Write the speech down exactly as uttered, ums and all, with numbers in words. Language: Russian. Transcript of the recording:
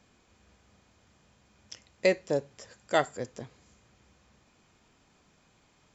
этот как это